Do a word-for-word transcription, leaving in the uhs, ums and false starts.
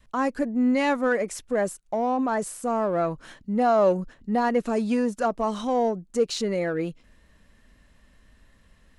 I could never express all my sorrow. No, not if I used up a whole dictionary.